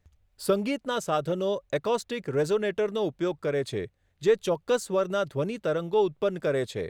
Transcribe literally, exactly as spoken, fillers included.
સંગીતના સાધનો એકોસ્ટિક રેઝોનેટરનો ઉપયોગ કરે છે, જે ચોક્કસ સ્વરના ધ્વનિ તરંગો ઉત્પન્ન કરે છે.